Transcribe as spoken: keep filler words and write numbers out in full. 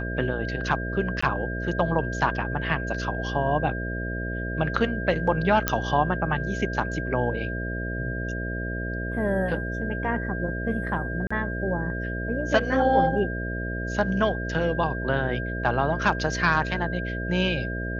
ไปเลยเธอขับขึ้นเขาคือตรงหล่มสักอ่ะมันห่างจากเขาค้อแบบมันขึ้นไปบนยอดเขาค้อมันประมาณยี่สิบสามสิบโลเองเธอฉันไม่กล้าขับรถขึ้นเขามันน่ากลัวแล้วยิ่งเป็นหน้าฝนอีกสนุกเธอบอกเลยแต่เราต้องขับช้าๆแค่นั้นเองนี่